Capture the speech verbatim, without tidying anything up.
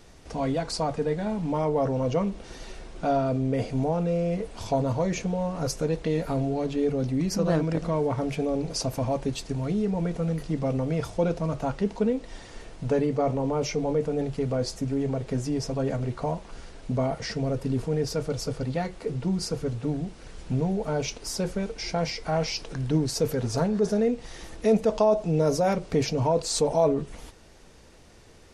تا یک ساعت دیگه ما و رونا جان مهمان خانه های شما از طریق امواج رادیویی صدای امریکا و همچنان صفحات اجتماعی ما میتونین که برنامه خودتان را تعقیب کنین. در این برنامه شما میتونین که با استودیوی مرکزی صدای امریکا با شماره تلفن صفر صفر یک دو صفر دو نه هشت صفر شش هشت دو صفر زنگ بزنین. انتقاد، نظر، پیشنهاد، سوال